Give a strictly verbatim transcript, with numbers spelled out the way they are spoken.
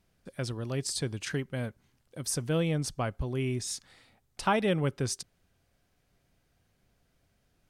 as it relates to the treatment of civilians by police, tied in with this